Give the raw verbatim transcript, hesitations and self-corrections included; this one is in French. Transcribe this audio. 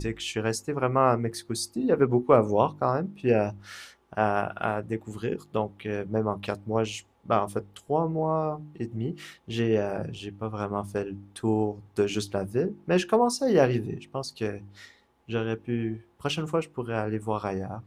que je suis resté vraiment à Mexico City. Il y avait beaucoup à voir quand même, puis à, à, à découvrir. Donc, euh, même en quatre mois, je, ben, en fait, trois mois et demi, j'ai euh, j'ai pas vraiment fait le tour de juste la ville, mais je commençais à y arriver. Je pense que j'aurais pu... Prochaine fois, je pourrais aller voir ailleurs.